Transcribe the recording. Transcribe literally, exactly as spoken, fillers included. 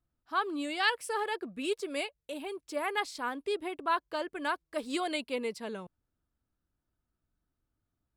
हम न्यूयार्क सहरक बीचमे एहन चैन आ शान्ति भेटबाक कल्पना कहियो नहि कयने छलहुँ।